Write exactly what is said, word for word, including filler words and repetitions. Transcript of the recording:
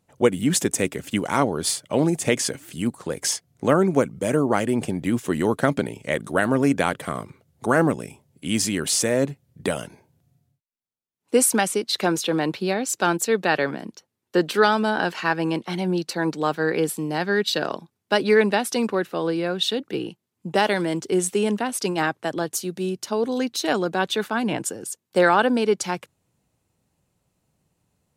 What used to take a few hours only takes a few clicks. Learn what better writing can do for your company at Grammarly dot com. Grammarly. Easier said, done. This message comes from N P R sponsor Betterment. The drama of having an enemy-turned-lover is never chill, but your investing portfolio should be. Betterment is the investing app that lets you be totally chill about your finances. Their automated tech